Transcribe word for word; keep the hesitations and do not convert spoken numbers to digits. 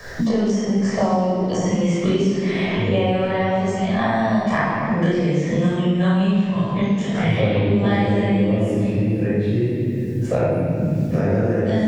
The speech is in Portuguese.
Tipo, vocês estão assim, explícito. E aí eu olhava assim, ah, tá, beleza. Não, não me importa. Mas aí. Em frente, sabe? Vai fazer.